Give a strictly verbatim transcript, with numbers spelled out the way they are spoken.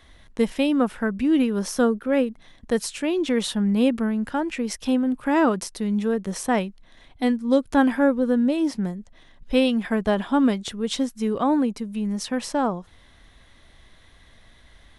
The fame of her beauty was so great that strangers from neighboring countries came in crowds to enjoy the sight, and looked on her with amazement, paying her that homage which is due only to Venus herself.